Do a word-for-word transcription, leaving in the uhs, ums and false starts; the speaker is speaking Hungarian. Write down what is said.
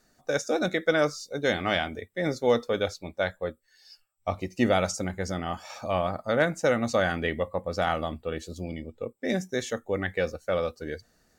De ez tulajdonképpen az egy olyan ajándékpénz volt, hogy azt mondták, hogy akit kiválasztanak ezen a, a, a rendszeren, az ajándékba kap az államtól és az uniótól pénzt, és akkor neki az a feladat, hogy ezt